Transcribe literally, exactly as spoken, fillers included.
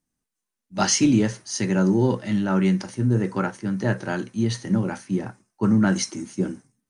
Vasíliev se graduó en la orientación de decoración teatral y escenografía con una distinción.